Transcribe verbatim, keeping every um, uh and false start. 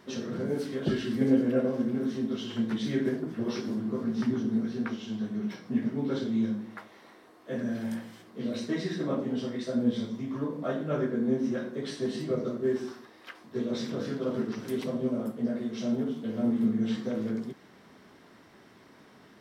Su referencias se subió en el verano de mil novecientos sesenta y siete, luego se publicó a principios de mil novecientos sesenta y ocho. Mi pregunta sería, eh, en las tesis que mantiene Sacristán en ese artículo, ¿hay una dependencia excesiva, tal vez, de la situación de la filosofía española en aquellos años, en el ámbito universitario?